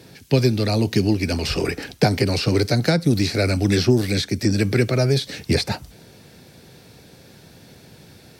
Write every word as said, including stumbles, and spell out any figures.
poden donar el que vulguin amb el sobre. Tanquen el sobre tancat i ho deixaran amb unes urnes que tindrem preparades i ja està.